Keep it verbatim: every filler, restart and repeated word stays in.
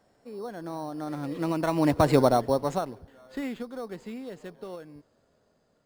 Y bueno, no, no, no, no encontramos un espacio para poder pasarlo. Sí, yo creo que sí, excepto en...